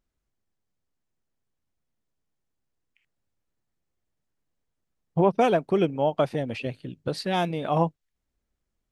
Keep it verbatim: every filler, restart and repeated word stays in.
هو فعلا كل المواقع فيها مشاكل، بس يعني اهو